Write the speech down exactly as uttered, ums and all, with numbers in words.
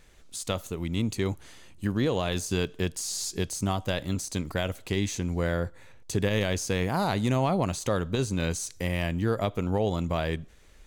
stuff that we need to, you realize that it's it's not that instant gratification where today I say, ah, you know, I want to start a business, and you're up and rolling by